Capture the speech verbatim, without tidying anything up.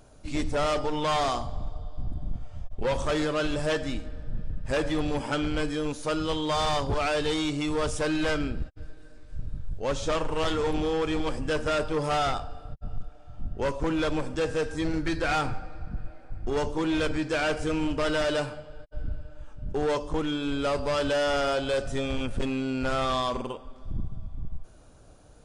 كتاب الله، وخير الهدي هدي محمد صلى الله عليه وسلم، وشر الأمور محدثاتها، وكل محدثة بدعة، وكل بدعة ضلالة، وكل ضلالة في النار.